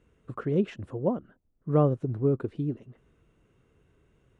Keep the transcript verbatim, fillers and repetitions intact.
of creation for one, rather than the work of healing.